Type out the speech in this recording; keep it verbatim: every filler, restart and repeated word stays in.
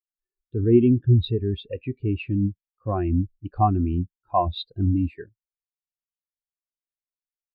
The rating considers education, crime, economy, cost, and leisure.